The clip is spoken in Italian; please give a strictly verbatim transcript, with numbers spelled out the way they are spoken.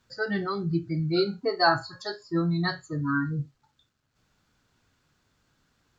non dipendente da associazioni nazionali.